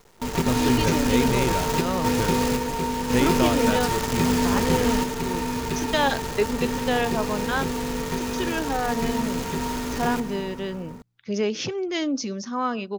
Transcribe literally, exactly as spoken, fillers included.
Something that they made up. They thought that's what people wanted. 투자, 외국에 투자를 하거나 수출을 하는 사람들은 굉장히 힘든 지금 상황이고